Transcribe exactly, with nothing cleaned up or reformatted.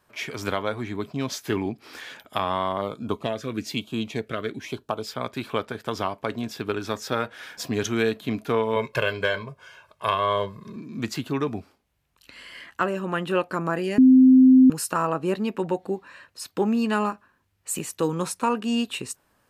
zdravého životního stylu a dokázal vycítit, že právě už v těch padesátých letech ta západní civilizace směřuje tímto trendem a vycítil dobu. Ale jeho manželka Marie mu stála věrně po boku, vzpomínala s jistou nostalgií či